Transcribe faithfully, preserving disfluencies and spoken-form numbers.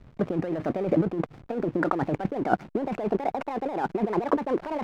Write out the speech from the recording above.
ochocientos y los hoteles de boutique treinta y cinco coma seis por ciento, mientras que el sector extrahostelero, las de mayor ocupación fueron las